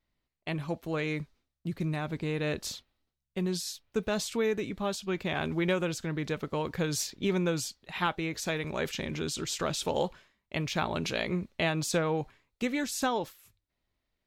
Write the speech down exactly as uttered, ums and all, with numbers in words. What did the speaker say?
and hopefully you can navigate it in as the best way that you possibly can. We know that it's going to be difficult because even those happy, exciting life changes are stressful and challenging. And so give yourself